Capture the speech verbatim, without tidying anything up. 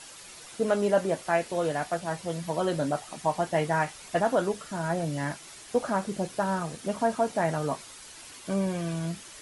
คือมันมีระเบียบตายตัวอยู่แล้วประชาชนเขาก็เลยเหมือนแบบพอเข้าใจได้แต่ถ้าเปิดลูกค้าอย่างเงี้ยลูกค้าคือพระเจ้าไม่ค่อยเข้าใจเราหรอกอืม